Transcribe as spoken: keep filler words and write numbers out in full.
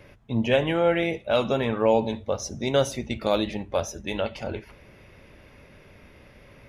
In January, Eldon enrolled in Pasadena City College in Pasadena, California.